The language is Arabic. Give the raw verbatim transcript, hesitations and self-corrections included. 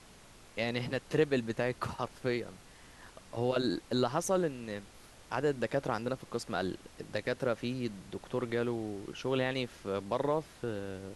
يعني احنا التريبل بتاعكم حرفيا. هو ال- اللي حصل ان عدد الدكاترة عندنا في القسم قل. الدكاترة في دكتور جاله شغل يعني في بره في